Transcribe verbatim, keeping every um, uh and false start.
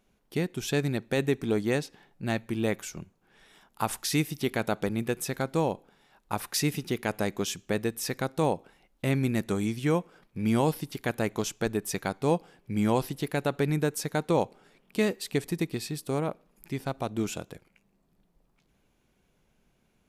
και τους έδινε πέντε επιλογές να επιλέξουν. Αυξήθηκε κατά πενήντα τοις εκατό, αυξήθηκε κατά είκοσι πέντε τοις εκατό, έμεινε το ίδιο, μειώθηκε κατά είκοσι πέντε τοις εκατό, μειώθηκε κατά πενήντα τοις εκατό. Και σκεφτείτε κι εσείς τώρα τι θα απαντούσατε.